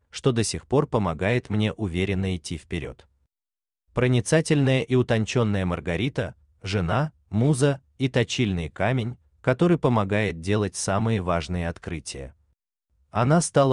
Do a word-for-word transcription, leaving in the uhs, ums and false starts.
что до сих пор помогает мне уверенно идти вперед. Проницательная и утонченная Маргарита, жена, муза и точильный камень, который помогает делать самые важные открытия. Она стала